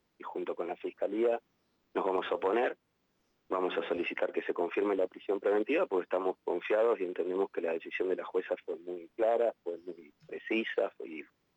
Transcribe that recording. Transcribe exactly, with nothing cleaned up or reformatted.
y junto con la Fiscalía nos vamos a oponer, vamos a solicitar que se confirme la prisión preventiva porque estamos confiados y entendemos que la decisión de la jueza fue muy clara, fue muy precisa y